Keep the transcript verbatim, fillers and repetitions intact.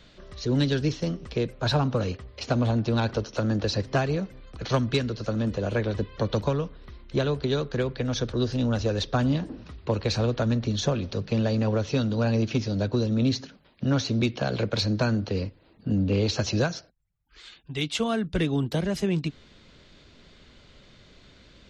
Según ellos dicen, que pasaban por ahí. Estamos ante un acto totalmente sectario, rompiendo totalmente las reglas de protocolo, y algo que yo creo que no se produce en ninguna ciudad de España, porque es algo totalmente insólito, que en la inauguración de un gran edificio donde acude el ministro no se invita al representante de esa ciudad. De hecho, al preguntarle hace veinte